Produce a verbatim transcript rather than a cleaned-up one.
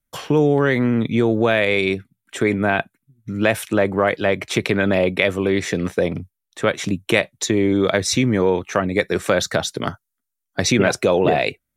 clawing your way between that left leg, right leg, chicken and egg evolution thing to actually get to, I assume you're trying to get the first customer. I assume yeah. that's goal yeah. A.